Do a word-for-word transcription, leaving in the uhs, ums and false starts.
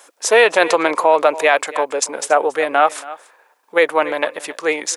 Say a gentleman called on theatrical business. That will be enough. Wait one minute, if you please.